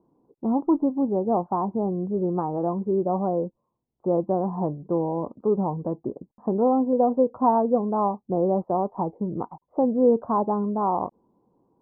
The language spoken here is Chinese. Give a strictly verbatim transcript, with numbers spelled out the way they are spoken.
然后不知不觉就有发现自己买的东西都会觉得很多不同的点，很多东西都是快要用到没的时候才去买，甚至夸张到